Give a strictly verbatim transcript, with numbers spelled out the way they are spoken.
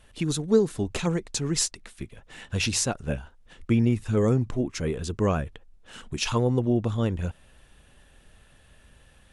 He was a willful, characteristic figure as she sat there, beneath her own portrait as a bride, which hung on the wall behind her.